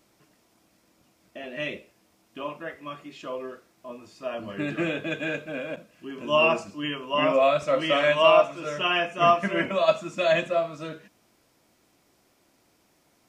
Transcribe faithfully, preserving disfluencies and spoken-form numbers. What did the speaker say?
And hey, don't drink monkey shoulder on the side while you're drunk. We've lost. We have lost. We lost our we science have lost officer. The science officer. We lost the science officer.